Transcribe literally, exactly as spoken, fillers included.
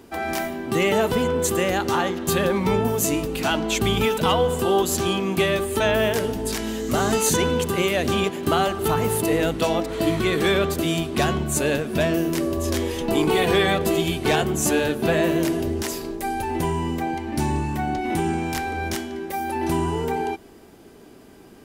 Der Wind, der alte Musikant, spielt auf, wo's ihm gefällt. Mal singt er hier, mal pfeift er dort, ihm gehört die ganze Welt, ihm gehört die ganze Welt.